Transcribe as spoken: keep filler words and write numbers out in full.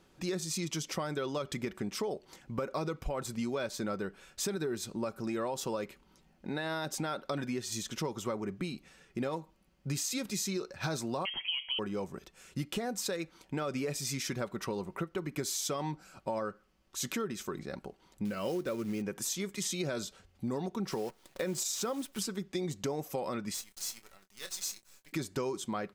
The S E C is just trying their luck to get control, but other parts of the U S and other senators, luckily, are also like, nah, it's not under the S E C's control, because why would it be? You know, the C F T C has a lot of authority over it. You can't say, no, the S E C should have control over crypto because some are securities, for example. No, that would mean that the C F T C has normal control, and some specific things don't fall under the C F T C, but under the S E C, because those might